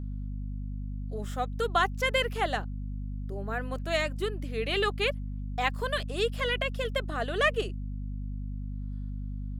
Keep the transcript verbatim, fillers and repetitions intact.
ওসব তো বাচ্চাদের খেলা। তোমার মতো একজন ধেড়ে লোকের এখনো এই খেলাটা খেলতে ভালো লাগে?